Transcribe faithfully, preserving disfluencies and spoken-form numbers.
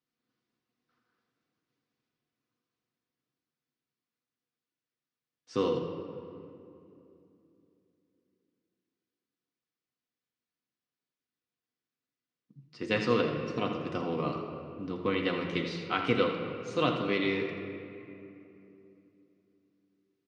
そう。絶対そうだよ。空飛べた方が、どこにでも行けるし。あ、けど、空飛べる